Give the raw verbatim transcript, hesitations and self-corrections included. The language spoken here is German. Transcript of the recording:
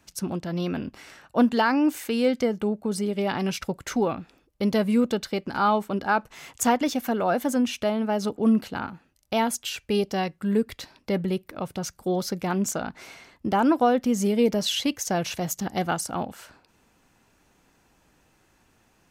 zum Unternehmen. Und lang fehlt der Doku-Serie eine Struktur. Interviewte treten auf und ab, zeitliche Verläufe sind stellenweise unklar. Erst später glückt der Blick auf das große Ganze. Dann rollt die Serie das Schicksal Schwester Evers auf.